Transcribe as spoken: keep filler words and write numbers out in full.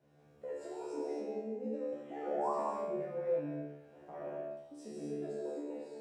It's fascinating. We need their parents to tell them to go away and like, alright, this is